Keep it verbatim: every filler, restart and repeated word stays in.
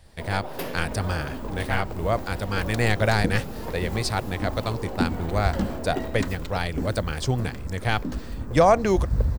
นะครับอาจจะมานะครับหรือว่าอาจจะมาแน่ๆก็ได้นะแต่ยังไม่ชัดนะครับก็ต้องติดตามดูว่าจะเป็นอย่างไรหรือว่าจะมาช่วงไหนนะครับย้อนดู